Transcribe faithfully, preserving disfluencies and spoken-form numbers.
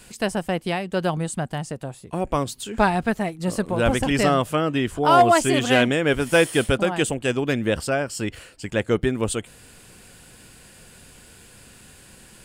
C'est à sa fête hier. Il doit dormir ce matin à cette heure-ci. Ah, penses-tu? Ben, peut-être, je sais pas. Avec pas les enfants, des fois, ah, on ne ouais, sait jamais. Mais peut-être que peut-être ouais. que son cadeau d'anniversaire, c'est, c'est que la copine va s'occuper